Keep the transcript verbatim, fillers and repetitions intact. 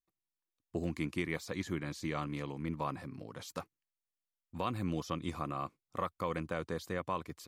Puhunkin kirjassa isyyden sijaan mieluummin vanhemmuudesta. Vanhemmuus on ihanaa, rakkauden täyteistä ja palkitsevaa.